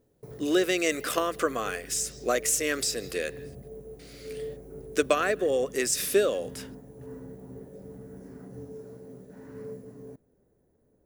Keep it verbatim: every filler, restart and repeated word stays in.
living in compromise like Samson did. The Bible is filled